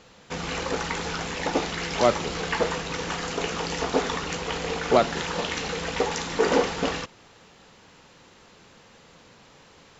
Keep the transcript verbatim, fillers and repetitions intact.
cuatro, cuatro.